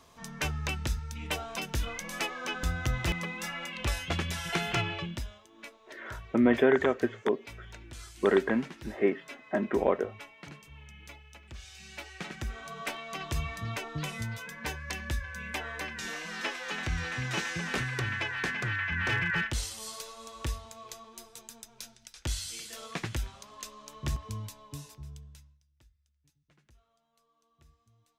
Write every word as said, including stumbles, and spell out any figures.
A majority of his works were written in haste and to order.